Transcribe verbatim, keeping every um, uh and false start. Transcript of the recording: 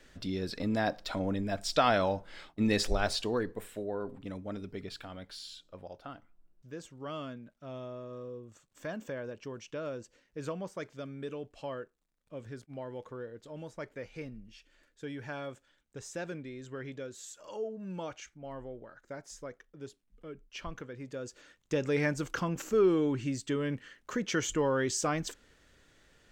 ideas in that tone, in that style, in this last story before, you know, one of the biggest comics of all time. This run of fanfare that George does is almost like the middle part of his Marvel career. It's almost like the hinge. So you have the seventies where he does so much Marvel work. That's like this a chunk of it. He does Deadly Hands of Kung Fu. He's doing creature stories, science.